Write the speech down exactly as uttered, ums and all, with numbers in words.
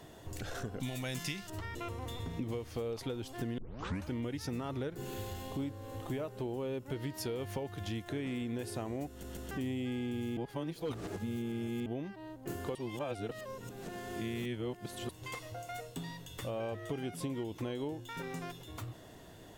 моменти в следващите минути. Мариса Надлер, кои, която е певица, фолкаджийка и не само. И лъфани в и бум, който лазер и първият сингъл от него